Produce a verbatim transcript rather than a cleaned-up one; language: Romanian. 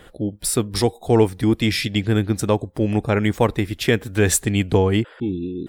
cu să joc Call of Duty și din când în când să dau cu pumnul, care nu e foarte eficient, Destiny doi. Hmm.